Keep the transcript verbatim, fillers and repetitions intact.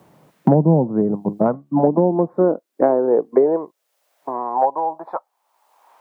moda oldu diyelim bunlar. Moda olması yani benim moda olduğu için